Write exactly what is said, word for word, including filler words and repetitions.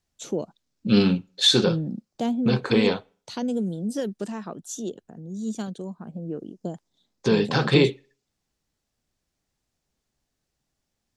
错。嗯，是的。嗯，但是那可以啊。他那个名字不太好记，反正印象中好像有一个。对，他可以。